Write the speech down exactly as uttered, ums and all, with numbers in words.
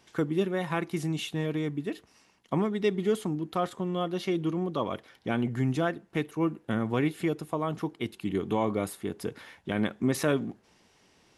çıkabilir ve herkesin işine yarayabilir. Ama bir de biliyorsun bu tarz konularda şey durumu da var. Yani güncel petrol e, varil fiyatı falan çok etkiliyor doğalgaz fiyatı. Yani mesela